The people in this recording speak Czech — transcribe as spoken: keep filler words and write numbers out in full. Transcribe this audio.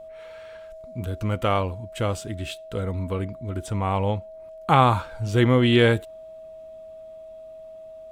death metal občas, i když to je jenom veli, velice málo. A zajímavý je,